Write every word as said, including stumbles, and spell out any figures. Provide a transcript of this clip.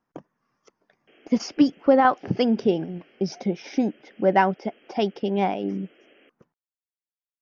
To speak without thinking is to shoot without taking aim.